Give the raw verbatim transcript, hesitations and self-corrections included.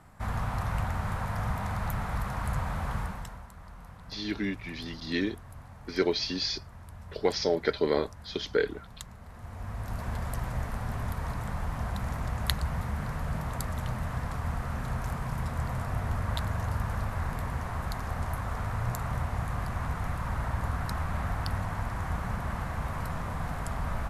dix rue du Viguier, zéro six, trois cent quatre-vingts, Sospel.